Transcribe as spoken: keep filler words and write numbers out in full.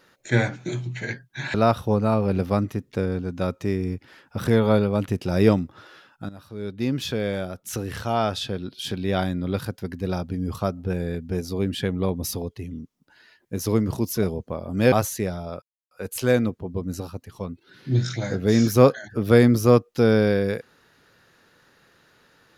כן, אוקיי. שאלה האחרונה הרלוונטית, לדעתי, הכי רלוונטית להיום. אנחנו יודעים שהצריכה של, של יין הולכת וגדלה, במיוחד באזורים שהם לא מסורתיים, אזורים מחוץ לאירופה, אמריקה, אסיה, אצלנו פה במזרח התיכון. בכלל. ועם זאת, ועם זאת,